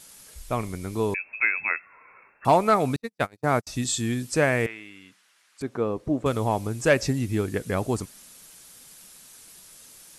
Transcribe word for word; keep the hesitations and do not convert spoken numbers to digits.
让你们能够。好，那我们先讲一下，其实在这个部分的话，我们在前几题有聊过什么？